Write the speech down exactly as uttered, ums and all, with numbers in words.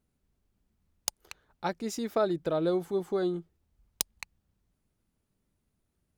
Aki sifa li traleu fue-fuein